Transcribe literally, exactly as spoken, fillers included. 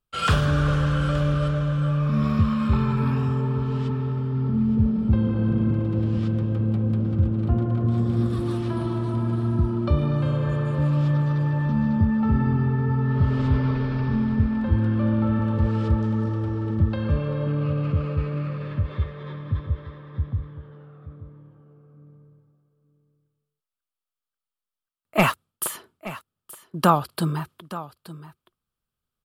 Datumet, datumet.